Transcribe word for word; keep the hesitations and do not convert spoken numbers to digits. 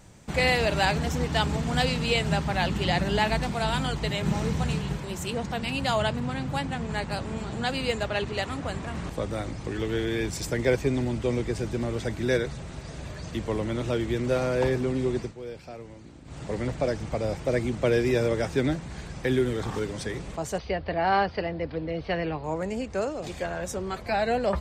Que de verdad necesitamos una vivienda para alquilar. Larga temporada no lo tenemos disponible. Mis hijos también y ahora mismo no encuentran una, una vivienda para alquilar, no encuentran. Fatal, porque lo que se está encareciendo un montón lo que es el tema de los alquileres y por lo menos la vivienda es lo único que te puede dejar, por lo menos para, para estar aquí un par de días de vacaciones, es lo único que se puede conseguir. Pasa hacia atrás, hacia la independencia de los jóvenes y todo. Y cada vez son más caros los